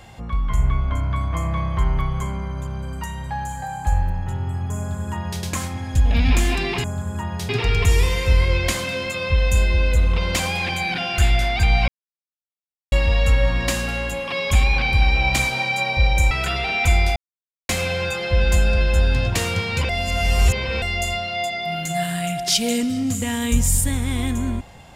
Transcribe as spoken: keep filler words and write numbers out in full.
Trên đài sen